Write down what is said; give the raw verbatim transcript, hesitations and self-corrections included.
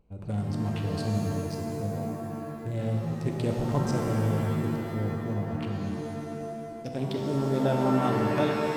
träningsmatcher som det tycker jag på något sätt är på, på något. Jag tänker om vi nämner Malmberg